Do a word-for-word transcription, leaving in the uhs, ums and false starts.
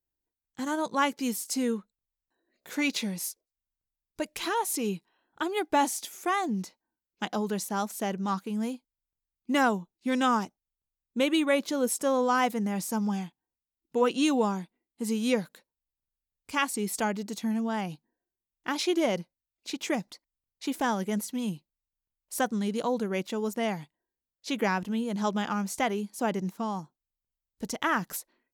And I don't like these two creatures. But Cassie, I'm your best friend, my older self said mockingly. No, you're not. Maybe Rachel is still alive in there somewhere. But what you are is a Yeerk. Cassie started to turn away. As she did, she tripped. She fell against me. Suddenly, the older Rachel was there. She grabbed me and held my arm steady so I didn't fall. But to Axe,